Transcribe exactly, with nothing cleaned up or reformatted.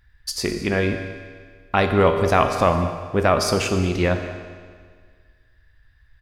to, you know, I grew up without phone, without social media.